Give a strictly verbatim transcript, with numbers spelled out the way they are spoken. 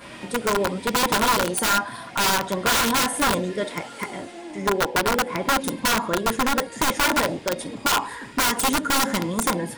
这个我们这边整理了一下啊，整个二零二四年的一个财财，就是我国的一个财政情况和一个税收的税收的一个情况。那其实可以很明显的